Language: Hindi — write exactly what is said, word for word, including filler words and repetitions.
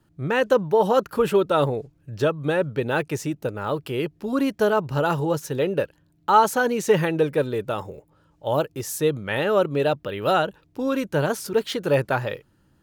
मैं तब बहुत खुश होता हूँ जब मैं बिना किसी तनाव के पूरी तरह भरा हुआ सिलेंडर आसानी से हैंडल कर लेता हूँ और इससे मैं और मेरा परिवार पूरी तरह सुरक्षित रहता है।